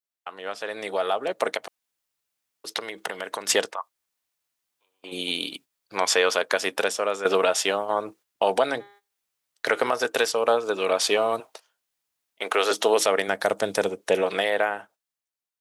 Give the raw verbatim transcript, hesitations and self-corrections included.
a mí va a ser inigualable porque justo mi primer concierto. Y no sé, o sea, casi tres horas de duración. O bueno, creo que más de tres horas de duración. Incluso estuvo Sabrina Carpenter de telonera.